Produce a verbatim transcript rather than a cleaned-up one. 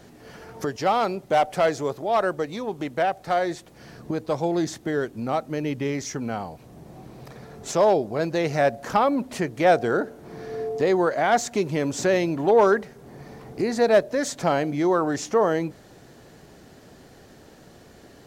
For John baptized with water, but you will be baptized with the Holy Spirit not many days from now. So when they had come together, they were asking him, saying, Lord, is it at this time you are restoring